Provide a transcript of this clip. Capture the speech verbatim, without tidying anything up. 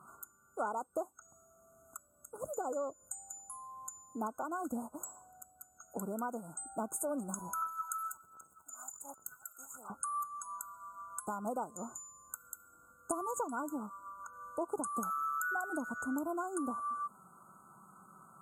笑って。無理だよ。泣かないで。俺まで泣きそうになる。泣いていいよ。ダメだよ。ダメじゃないよ。僕だって涙が止まらないんだ。